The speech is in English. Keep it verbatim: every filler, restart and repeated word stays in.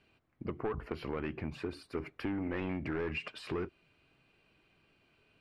The port facility consists of two main dredged slips.